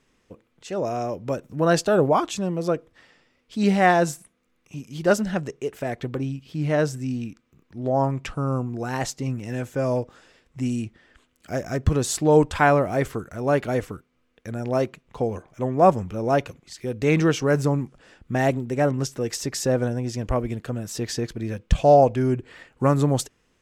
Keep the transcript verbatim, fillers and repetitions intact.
chill out. But when I started watching him, I was like, he has, he, he doesn't have the it factor, but he, he has the long-term lasting N F L, the, I, I put a slow Tyler Eifert. I like Eifert, and I like Kohler. I don't love him, but I like him. He's got a dangerous red zone magnet. They got him listed like six seven. I think he's gonna probably going to come in at six six, but he's a tall dude, runs almost